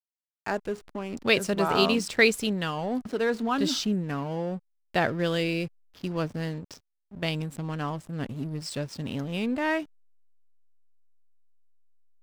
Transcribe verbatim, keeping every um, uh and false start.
at this point. Wait, so well. does eighties Tracy know? So there's one. Does she know that really he wasn't banging someone else and that he was just an alien guy?